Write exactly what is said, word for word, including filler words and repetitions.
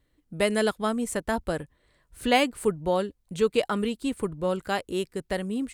بین الاقوامی سطح پر، flag fit بال، جو کہ امریکی فٹ بال کا ایک ترمیم